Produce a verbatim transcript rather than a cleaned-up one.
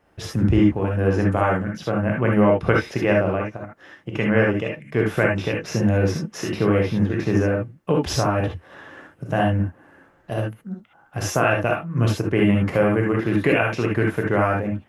some people in those environments when when you're all pushed together like that. You can really get good friendships in those situations, which is a upside. But then uh, I started that must have been in COVID, which was good, actually good for driving.